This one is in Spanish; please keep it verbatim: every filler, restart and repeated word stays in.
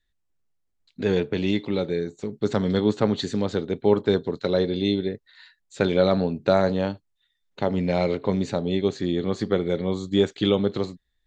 de ver películas, de esto. Pues también me gusta muchísimo hacer deporte, deporte al aire libre, salir a la montaña, caminar con mis amigos y irnos y perdernos diez kilómetros